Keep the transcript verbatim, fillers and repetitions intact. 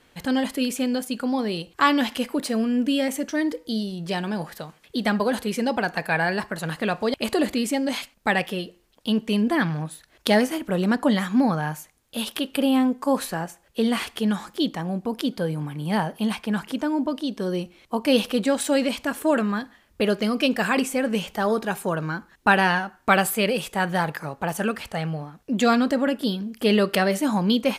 Esto no lo estoy diciendo así como de, ah, no, es que escuché un día ese trend y ya no me gustó. Y tampoco lo estoy diciendo para atacar a las personas que lo apoyan. Esto lo estoy diciendo es para que entendamos que a veces el problema con las modas es que crean cosas en las que nos quitan un poquito de humanidad, en las que nos quitan un poquito de, ok, es que yo soy de esta forma, pero tengo que encajar y ser de esta otra forma para, para ser esta dark girl, para hacer lo que está de moda. Yo anoté por aquí que lo que a veces omite